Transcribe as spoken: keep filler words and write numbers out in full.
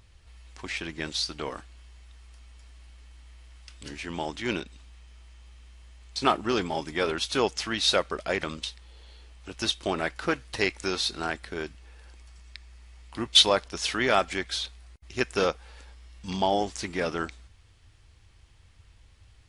push it against the door. There's your mulled unit. It's not really mulled together. It's still three separate items. But at this point I could take this and I could group select the three objects, hit the mull together,